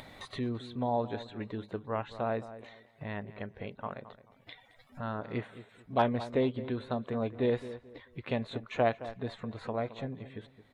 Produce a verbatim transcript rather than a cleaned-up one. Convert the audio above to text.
It's too small, just reduce the brush size and you can paint on it. Uh, if by mistake you do something like this, you can subtract this from the selection. If you